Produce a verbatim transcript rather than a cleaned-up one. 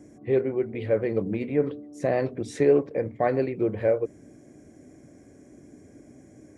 Here we would be having a medium sand to silt, and finally we would have a